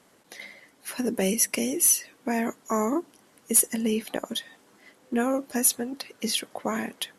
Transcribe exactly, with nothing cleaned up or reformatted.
For the base case, where "R" is a leaf node, no replacement is required.